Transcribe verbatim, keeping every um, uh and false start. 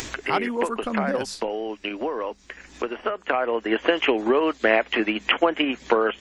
How do you book overcome was titled this? Bold New World, with a subtitle, The Essential Roadmap to the twenty-first